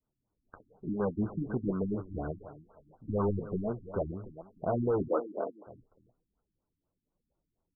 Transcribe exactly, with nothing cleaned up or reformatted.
In addition to the main plant, there was the next gun and lower plant.